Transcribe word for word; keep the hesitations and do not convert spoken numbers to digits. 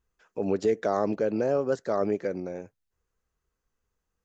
और मुझे काम करना है और बस काम ही करना है।